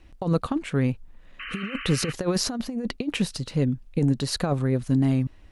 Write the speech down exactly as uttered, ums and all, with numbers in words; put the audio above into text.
On the contrary, he looked as if there was something that interested him in the discovery of the name.